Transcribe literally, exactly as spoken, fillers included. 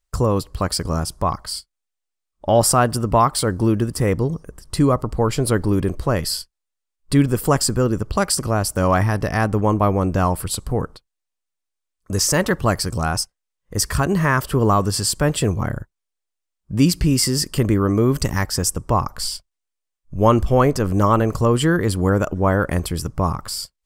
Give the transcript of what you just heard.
closed plexiglass box. All sides of the box are glued to the table. The two upper portions are glued in place. Due to the flexibility of the plexiglass, though, I had to add the one by one dowel for support. The center plexiglass is cut in half to allow the suspension wire. These pieces can be removed to access the box. One point of non-enclosure is where that wire enters the box.